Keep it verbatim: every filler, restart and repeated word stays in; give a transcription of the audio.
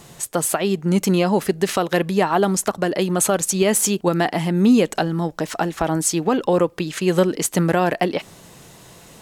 تصعيد نتنياهو في الضفة الغربية على مستقبل أي مسار سياسي، وما أهمية الموقف الفرنسي والأوروبي في ظل استمرار الاحتلال